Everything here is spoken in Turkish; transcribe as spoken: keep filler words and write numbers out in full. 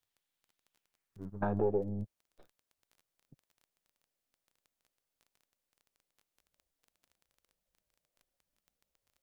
Rica ederim.